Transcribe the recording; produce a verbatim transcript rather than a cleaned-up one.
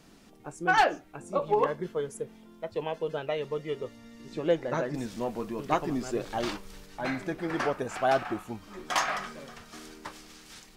As well, as if you agree for yourself. That's your mouth odor and that your body odor. It's your leg like that. That thing is not body odor. That thing is uh, I I mistakenly bought expired perfume.